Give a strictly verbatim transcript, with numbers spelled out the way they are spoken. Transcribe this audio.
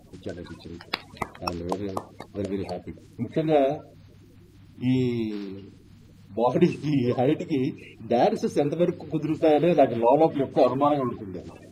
చాలా ఇచ్చారు. And very very very happy. ముఖ్యంగా ఈ బాడీకి హైట్కి డాన్సెస్ ఎంతవరకు కుదురుతాయనే నాకు లోపల ఎక్కువ అనుమానంగా ఉంటుంది.